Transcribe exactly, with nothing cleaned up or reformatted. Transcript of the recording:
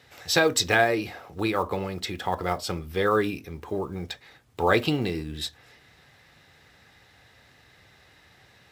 So today we are going to talk about some very important breaking news